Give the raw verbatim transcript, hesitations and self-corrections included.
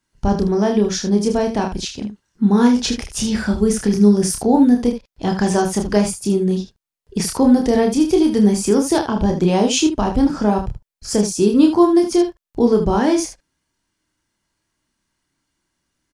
– подумала Леша, надевая тапочки. Мальчик тихо выскользнул из комнаты и оказался в гостиной. Из комнаты родителей доносился ободряющий папин храп. В соседней комнате, улыбаясь,